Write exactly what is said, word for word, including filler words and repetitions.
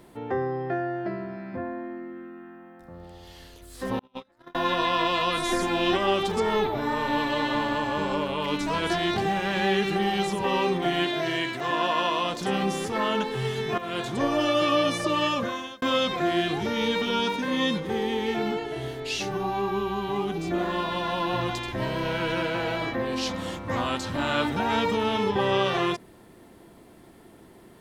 But have everlasting